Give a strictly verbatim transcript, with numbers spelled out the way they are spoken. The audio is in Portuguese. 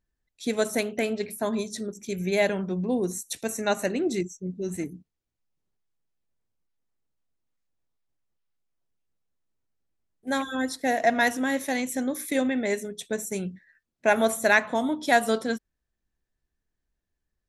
que você entende que são ritmos que vieram do blues. Tipo assim, nossa, é lindíssimo, inclusive. Não, eu acho que é é mais uma referência no filme mesmo, tipo assim, para mostrar como que as outras